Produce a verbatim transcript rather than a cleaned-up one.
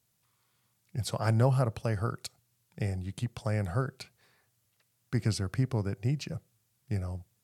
And so I know how to play hurt, and you keep playing hurt because there are people that need you. You know,